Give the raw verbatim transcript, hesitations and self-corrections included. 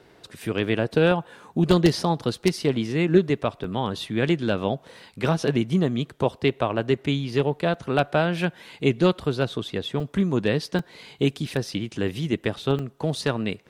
Ce qui fut révélateur, où dans des centres spécialisés, le département a su aller de l'avant grâce à des dynamiques portées par l'A D P I zéro quatre, la Page et d'autres associations plus modestes et qui facilitent la vie des personnes concernées.